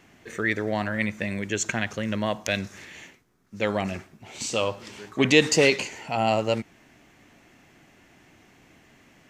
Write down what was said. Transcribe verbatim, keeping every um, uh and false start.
for either one or anything. We just kind of cleaned them up and they're running. So we did take uh, the